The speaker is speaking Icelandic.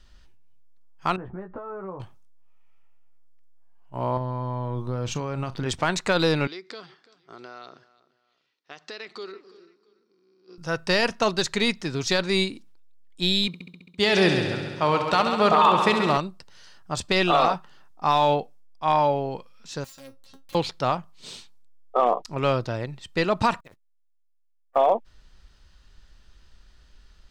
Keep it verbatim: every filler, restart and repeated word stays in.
hann er smitaður og og svo er náttúrulega spænska liðinu líka, þannig að þetta er einhver þetta er dálítið skrítið, þú sérði í, í B-riðlinum, þá er Danmörk og Finnland að spila á á tólfta á laugardaginn, spila á parkett. Já.